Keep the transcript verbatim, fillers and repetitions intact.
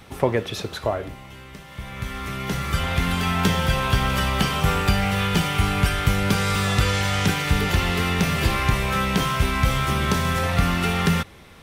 Don't forget to subscribe.